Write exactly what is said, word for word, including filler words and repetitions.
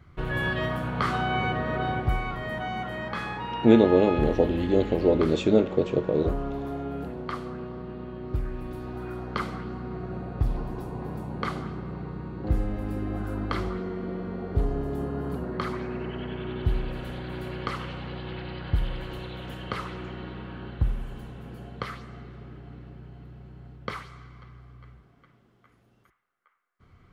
Oui, non, voilà, mais un joueur de Ligue un qu'un joueur de national, quoi, tu vois, par exemple.